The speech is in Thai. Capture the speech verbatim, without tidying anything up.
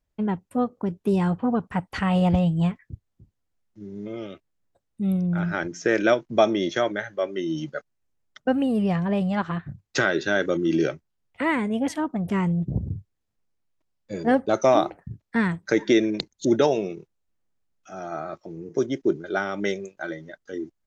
เป็นแบบพวกก๋วยเตี๋ยวพวกแบบผัดไทยอะไรอย่างเงี้ยอืมอือาหารมเส้นแล้วบะหมี่ชอบไหมบะหมี่แบบบะหมี่เหลืองอะไรอย่างเงี้ยเหรอคะใช่ใช่บะหมี่เหลืองอ่าอันนี่ก็ชอบเหมือนกันเออแล้วแล้วก็พี่อ่าเคยกินอูด้งอ่าของพวกญี่ปุ่นราเมงอะไรเงี้ยเคย